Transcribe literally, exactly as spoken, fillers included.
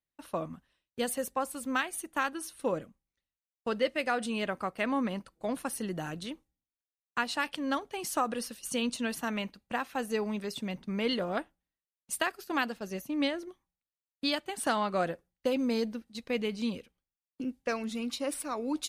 forma. E as respostas mais citadas foram: poder pegar o dinheiro a qualquer momento com facilidade, achar que não tem sobra suficiente no orçamento para fazer um investimento melhor, estar acostumado a fazer assim mesmo, e atenção agora, ter medo de perder dinheiro. Então, gente, essa última